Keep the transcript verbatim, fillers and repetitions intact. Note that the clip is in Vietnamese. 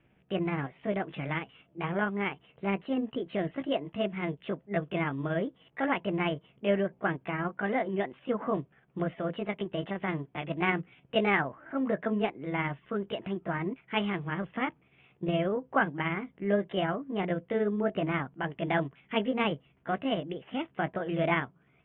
Tiền ảo sôi động trở lại. Đáng lo ngại là trên thị trường xuất hiện thêm hàng chục đồng tiền ảo mới. Các loại tiền này đều được quảng cáo có lợi nhuận siêu khủng. Một số chuyên gia kinh tế cho rằng tại Việt Nam, tiền ảo không được công nhận là phương tiện thanh toán hay hàng hóa hợp pháp. Nếu quảng bá, lôi kéo nhà đầu tư mua tiền ảo bằng tiền đồng, hành vi này có thể bị khép vào tội lừa đảo.